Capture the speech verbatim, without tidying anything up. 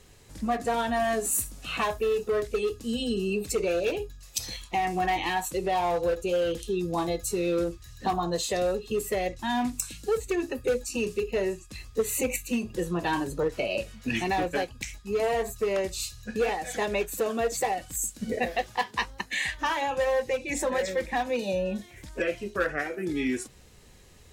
Madonna's happy birthday Eve today. And when I asked about what day he wanted to come on the show, he said, um, let's do it the fifteenth because the sixteenth is Madonna's birthday. And I was like, yes, bitch. Yes, that makes so much sense. Yeah. Hi, Abed. Thank you so much for coming. Thank you for having me.